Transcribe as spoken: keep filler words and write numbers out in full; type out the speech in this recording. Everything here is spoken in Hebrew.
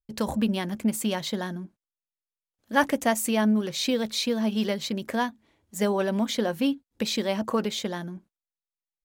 בתוך בניין הכנסייה שלנו. רק עתה סיימנו לשיר את שיר ההלל שנקרא, זהו עולמו של אבי, בשירי הקודש שלנו.